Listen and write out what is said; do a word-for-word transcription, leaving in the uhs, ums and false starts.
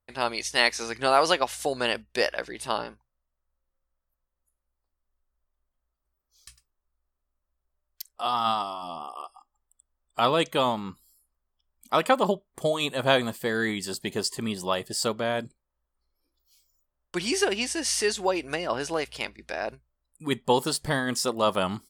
Tom eats snacks. I was like, no, that was like a full minute bit every time. Uh, I like, um, I like how the whole point of having the fairies is because Timmy's life is so bad. But he's a, he's a cis white male. His life can't be bad. With both his parents that love him.